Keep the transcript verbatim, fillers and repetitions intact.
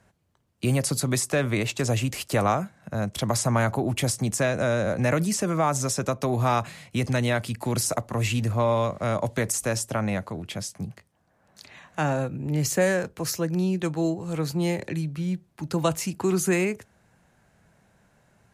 Je něco, co byste vy ještě zažít chtěla? Třeba sama jako účastnice. Nerodí se ve vás zase ta touha jet na nějaký kurz a prožít ho opět z té strany jako účastník? Mně se poslední dobou hrozně líbí putovací kurzy,